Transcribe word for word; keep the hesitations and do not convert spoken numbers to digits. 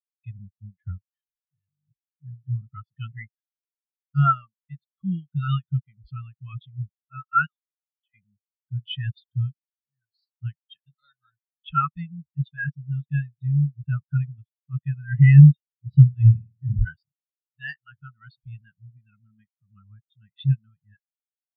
getting a food truck and, and going across the country. Um, it's cool because I like cooking, so I like watching him. I, I watching good chefs cook. Like chopping as fast as those guys do without cutting the fuck out of their hands is something impressive. That, and I found a recipe in that movie that I'm going to make for my wife tonight. She doesn't know it yet.